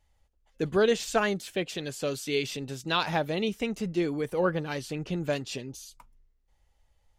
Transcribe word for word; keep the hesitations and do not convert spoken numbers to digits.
The British Science Fiction Association does not have anything to do with organizing conventions.